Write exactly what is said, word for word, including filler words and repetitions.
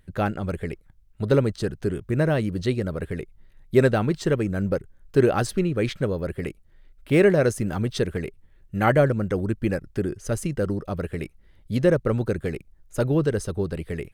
கான் அவர்களே, முதலமைச்சர் திரு பினராயி விஜயன் அவர்களே, எனது அமைச்சரவை நண்பர் திரு அஸ்வினி வைஷ்ணவ் அவர்களே, கேரள அரசின் அமைச்சர்களே, நாடாளுமன்ற உறுப்பினர் திரு சசி தரூர் அவர்களே, இதர பிரமுகர்களே, சகோதர சகோதரிகளே.